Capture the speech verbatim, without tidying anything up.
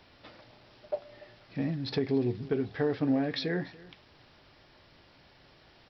Okay, let's take a little bit of paraffin wax here.